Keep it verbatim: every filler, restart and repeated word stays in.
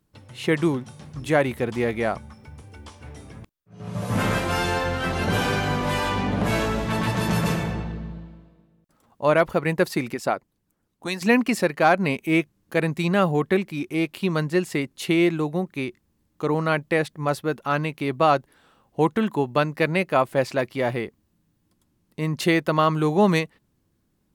Schedule जारी कर दिया गया। और अब खबरें तफसील के साथ। क्वींसलैंड की सरकार ने एक करंटीना होटल की एक ही मंजिल से छह लोगों के कोरोना टेस्ट मस्बत आने के बाद होटल को बंद करने का फैसला किया है। इन छह तमाम लोगों में